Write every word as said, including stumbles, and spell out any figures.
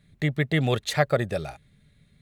ପିଟି ପିଟି ମୂର୍ଚ୍ଛା କରିଦେଲା।